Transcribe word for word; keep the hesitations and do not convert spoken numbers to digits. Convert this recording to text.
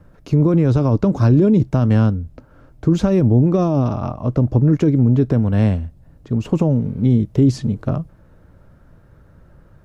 김건희 여사가 어떤 관련이 있다면 둘 사이에 뭔가 어떤 법률적인 문제 때문에 지금 소송이 돼 있으니까